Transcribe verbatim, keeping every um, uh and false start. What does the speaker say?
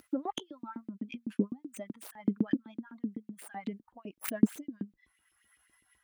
The lucky alarm of an influenza decided what might not have been decided quite so soon.